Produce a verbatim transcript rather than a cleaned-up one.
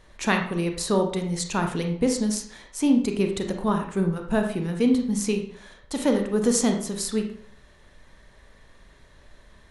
tranquilly absorbed in this trifling business, seemed to give to the quiet room a perfume of intimacy, to fill it with a sense of sweet